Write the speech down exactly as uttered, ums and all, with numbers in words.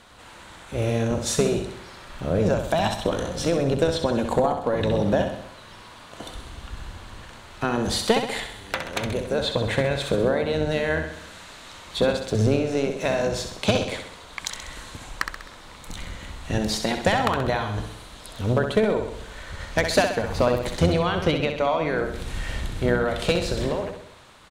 And let's see. Oh, he's a fast one. Let's see if we can get this one to cooperate a little bit. On the stick. We'll get this one transferred right in there. Just as easy as cake. And stamp that one down. Number two. et cetera. So I continue on until you get all your, your uh, cases loaded.